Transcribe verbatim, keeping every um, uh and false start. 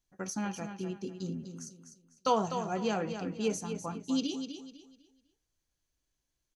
Personal Reactivity Index. Todas las variables que empiezan con I R I